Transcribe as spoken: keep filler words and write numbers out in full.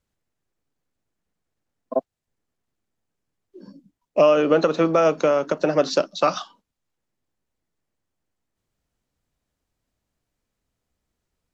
اه، يبقى انت بتحب بقى ك- كابتن احمد السقا، صح؟